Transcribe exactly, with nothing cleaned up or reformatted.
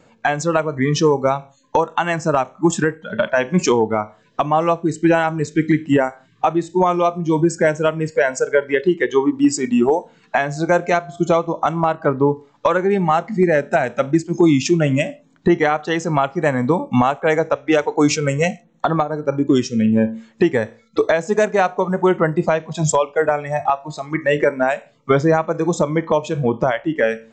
Answer आपका green show होगा और अनआंसर आपका कुछ रेड टाइप में शो होगा। अब मान लो आपको इस पे जाना, आपने इस पे क्लिक किया, अब इसको मान लो आपने जो भी इसका आंसर आपने इस पे आंसर कर दिया, ठीक है, जो भी बी सी डी हो आंसर करके आप इसको चाहो तो अनमार्क कर दो, और अगर ये मार्क भी रहता है तब भी इसमें कोई इशू नहीं है, ठीक है, आप चाहे इसे मार्क ही रहने दो, मार्क रहेगा तब भी आपका कोई इशू नहीं है, अनमार्क रहेगा तब भी कोई इशू नहीं है, ठीक है। तो ऐसे करके आपको अपने पूरे पच्चीस क्वेश्चन सॉल्व कर डालने हैं, आपको सबमिट नहीं करना है। वैसे यहाँ पर देखो सबमिट का ऑप्शन होता है, ठीक है,